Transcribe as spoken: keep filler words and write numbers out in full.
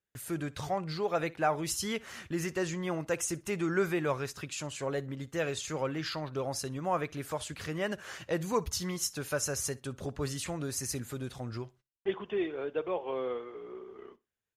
Feu de trente jours avec la Russie. Les États-Unis ont accepté de lever leurs restrictions sur l'aide militaire et sur l'échange de renseignements avec les forces ukrainiennes. Êtes-vous optimiste face à cette proposition de cesser le feu de trente jours ? Écoutez, euh, d'abord, euh,